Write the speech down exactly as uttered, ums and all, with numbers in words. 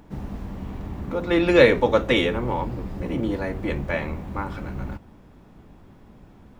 ก็เรื่อยๆปกตินะหมอไม่ได้มีอะไรเปลี่ยนแปลงมากขนาดนั้น